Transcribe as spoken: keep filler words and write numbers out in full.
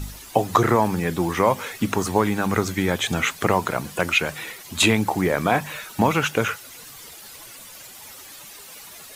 ogromnie dużo i pozwoli nam rozwijać nasz program. Także dziękujemy. Możesz też